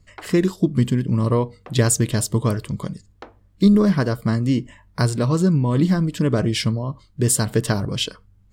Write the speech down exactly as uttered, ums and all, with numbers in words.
خیلی خوب میتونید اونا رو جذب کسب و کارتون کنید. این نوع هدفمندی از لحاظ مالی هم میتونه برای شما به صرفه تر باشه.